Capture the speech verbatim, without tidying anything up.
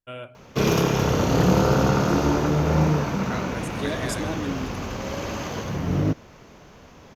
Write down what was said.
آه. اسمها من